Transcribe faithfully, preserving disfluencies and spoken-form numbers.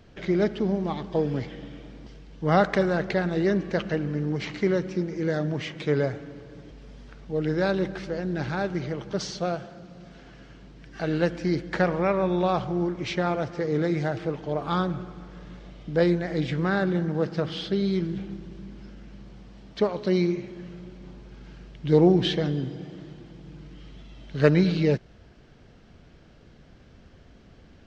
مشكلته مع قومه، وهكذا كان ينتقل من مشكلة إلى مشكلة. ولذلك فإن هذه القصة التي كرر الله الإشارة إليها في القرآن بين إجمال وتفصيل تعطي دروسا غنية